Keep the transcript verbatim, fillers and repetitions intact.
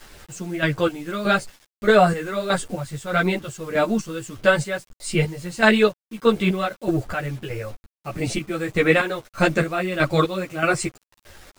consumir alcohol ni drogas, pruebas de drogas o asesoramiento sobre abuso de sustancias si es necesario y continuar o buscar empleo. A principios de este verano, Hunter Biden acordó declararse